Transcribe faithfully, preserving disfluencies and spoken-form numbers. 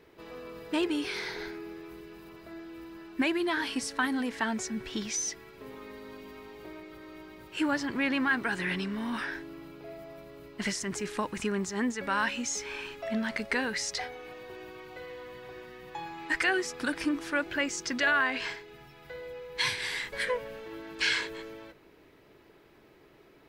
Maybe. Maybe now he's finally found some peace. He wasn't really my brother anymore. Ever since he fought with you in Zanzibar, he's been like a ghost. A ghost looking for a place to die.